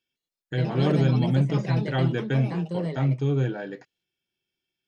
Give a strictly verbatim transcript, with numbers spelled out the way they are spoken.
El valor del momento central depende, por tanto, de la elección.